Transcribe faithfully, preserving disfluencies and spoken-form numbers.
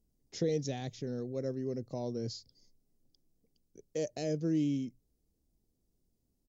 transaction or whatever you want to call this, every